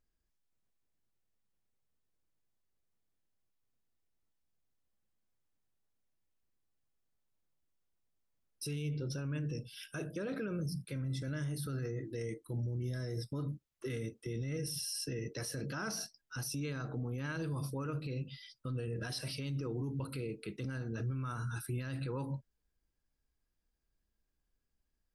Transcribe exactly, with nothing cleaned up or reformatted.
Sí, totalmente. Ah, y ahora que, lo, men- que mencionas eso de, de comunidades, ¿vos eh, tenés, eh, te acercás así a comunidades o a foros que, donde haya gente o grupos que, que tengan las mismas afinidades que vos?